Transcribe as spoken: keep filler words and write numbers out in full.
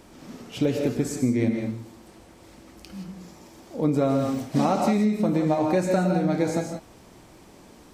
schlechte Pisten gehen. Unser Martin, von dem wir auch gestern, den wir gestern